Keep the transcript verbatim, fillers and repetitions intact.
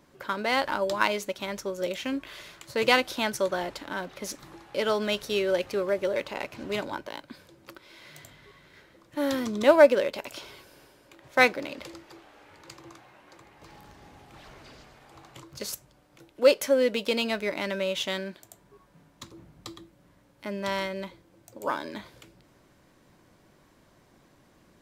combat. Uh, Y is the cancelization. So you gotta cancel that, uh, because it'll make you, like, do a regular attack, and we don't want that. Uh, no regular attack. Frag grenade. Just wait till the beginning of your animation, and then run.